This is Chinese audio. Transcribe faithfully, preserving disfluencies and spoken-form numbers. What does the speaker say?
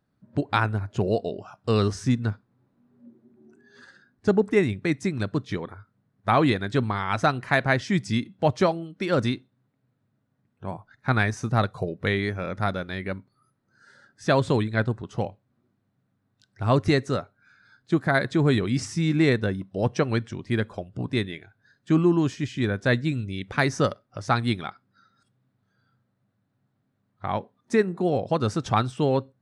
不安啊、作呕啊、恶心啊。这部电影被禁了不久呢，导演呢就马上开拍续集《博中》第二集。哦，看来是他的口碑和他的那个销售应该都不错。然后接着就开就会有一系列的以博中为主题的恐怖电影啊，就陆陆续续的在印尼拍摄和上映了。好，见过或者是传说